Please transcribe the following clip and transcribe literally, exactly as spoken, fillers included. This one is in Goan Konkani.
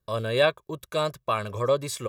अनयाक उदकांत पाणघोडो दिसलो.